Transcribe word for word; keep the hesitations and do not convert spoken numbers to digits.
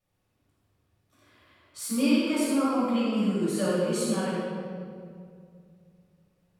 Smyckas någonting i huset och lyssnar.